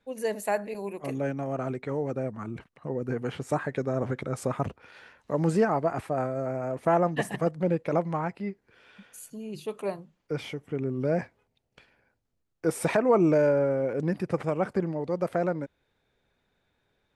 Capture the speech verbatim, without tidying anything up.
قول زي ما ساعات بيقولوا كده. الله ينور عليك، هو ده يا معلم، هو ده يا باشا، صح كده على فكرة يا سحر. مذيعة بقى، ففعلا بستفاد من الكلام معاكي. ميرسي، شكرا. الشكر لله. بس حلوة ال- ان انت تطرقتي للموضوع ده فعلا.